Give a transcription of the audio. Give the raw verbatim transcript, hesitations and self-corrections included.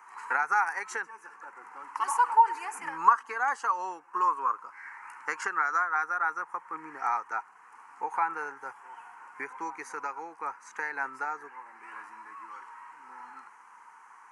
راځه اکشن تاسو کول یې مخکې راشه او کلوز ورکا اکشن راځه راځه راځه خپ په مینه آ دا او خان دلته وختو کې صدقو کا سټایل اندازو